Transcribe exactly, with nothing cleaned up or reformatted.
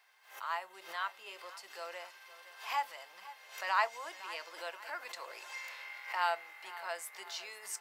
I would not be able to go to heaven, but I would be able to go to purgatory, um, because the Jews